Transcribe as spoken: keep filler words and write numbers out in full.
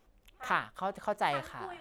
ค่ะเข้าเข้าใจค่ะคุย